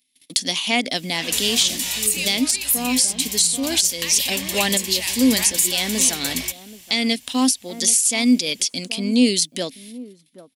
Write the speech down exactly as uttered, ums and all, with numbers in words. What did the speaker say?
to the head of navigation, thence cross to the sources of one of the affluents of the Amazon, and if possible descend it in canoes built